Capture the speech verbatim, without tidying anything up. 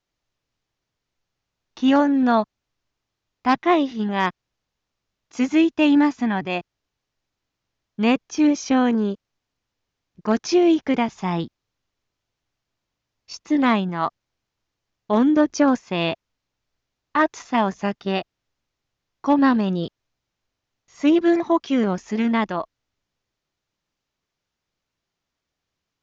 気温の高い日が続いていますので、熱中症にご注意ください。室内の温度調整、暑さを避け、こまめに水分補給をするなど、